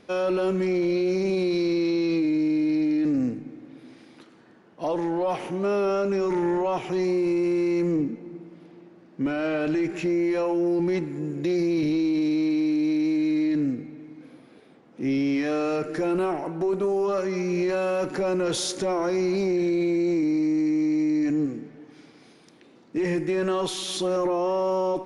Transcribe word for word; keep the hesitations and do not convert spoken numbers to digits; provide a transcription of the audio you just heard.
العالمين الرحمن الرحيم مالك يوم الدين إياك نعبد وإياك نستعين اهدنا الصراط